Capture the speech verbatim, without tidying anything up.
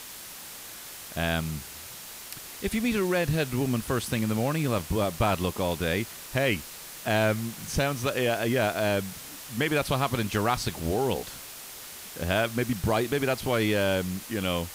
Um, if you meet a red-headed woman first thing in the morning, you'll have b- bad luck all day. Hey, um, sounds like uh, yeah. Uh, maybe that's what happened in Jurassic World. Uh, maybe bright. Maybe that's why um, you know